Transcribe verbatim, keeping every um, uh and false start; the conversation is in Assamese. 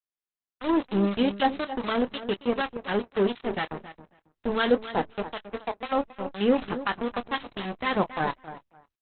আৰু ইংৰাজী ক্লাছত তোমালোকে কেতিয়াবা ভাল কৰিছে জানো? তোমালোক ছাত্ৰ ছাত্ৰীসকলৰ কমেও ভাষাটোৰ কথা চিন্তা নকৰা।